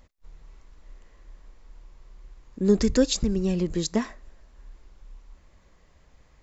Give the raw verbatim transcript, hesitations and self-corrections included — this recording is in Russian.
ну ты точно меня любишь да